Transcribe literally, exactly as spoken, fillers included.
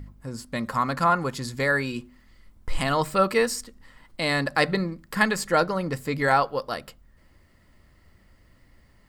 has been Comic-Con, which is very panel focused. And I've been kind of struggling to figure out what like